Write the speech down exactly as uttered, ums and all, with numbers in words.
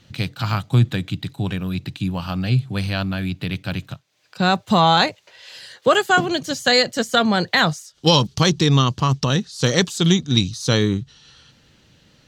Ke kaha koutou ki te kōrero i te kiwaha nei, wehe anau i te reka reka. Ka pai. What if I wanted to say it to someone else? Well, pai tēnā pātai. So absolutely. So